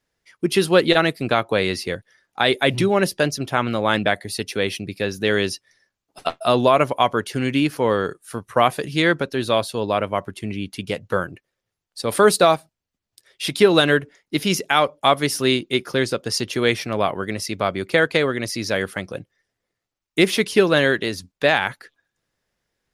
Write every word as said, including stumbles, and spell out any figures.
which is what Yannick Ngakoue is here. I, I do want to spend some time on the linebacker situation because there is a, a lot of opportunity for, for profit here, but there's also a lot of opportunity to get burned. So first off, Shaquille Leonard, if he's out, obviously it clears up the situation a lot. We're going to see Bobby Okereke. We're going to see Zaire Franklin. If Shaquille Leonard is back,